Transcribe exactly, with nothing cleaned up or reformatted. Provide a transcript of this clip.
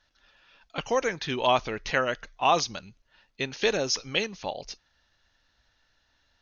According to author Tarek Osman, in Fidda's main fault